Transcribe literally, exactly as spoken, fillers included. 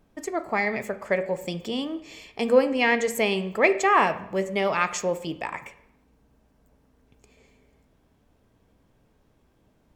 It's a requirement for critical thinking and going beyond just saying, great job, with no actual feedback.